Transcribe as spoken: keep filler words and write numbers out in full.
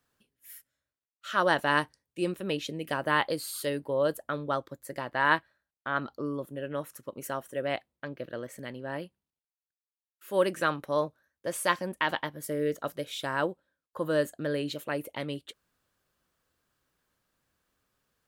However, the information they gather is so good and well put together. I'm loving it enough to put myself through it and give it a listen anyway. For example, the second ever episode of this show covers Malaysia Flight M H